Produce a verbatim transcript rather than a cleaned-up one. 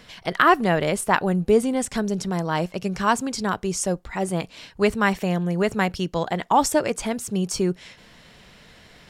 And I've noticed that when busyness comes into my life, it can cause me to not be so present with my family, with my people. And also it tempts me to